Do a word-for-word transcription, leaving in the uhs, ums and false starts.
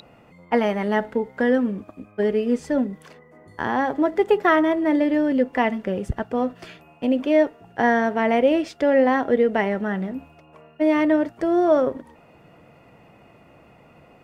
അല്ലേ, നല്ല പൂക്കളും ബെറീസും മൊത്തത്തിൽ കാണാൻ നല്ലൊരു ലുക്കാണ് ഗൈസ്. അപ്പോൾ എനിക്ക് വളരെ ഇഷ്ടമുള്ള ഒരു ബയോമാണ്. അപ്പോൾ ഞാൻ ഓർത്തു